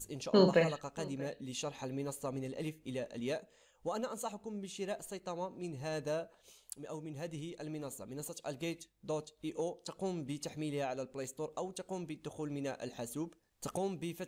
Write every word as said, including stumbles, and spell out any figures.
إن شاء الله حلقة قادمة لشرح المنصة من الألف إلى الياء. وأنا أنصحكم بشراء سايتاما من هذا أو من هذه المنصة، منصة الجيت دوت إي أو. تقوم بتحميلها على البلاي ستور أو تقوم بالدخول من الحاسوب، تقوم بفتح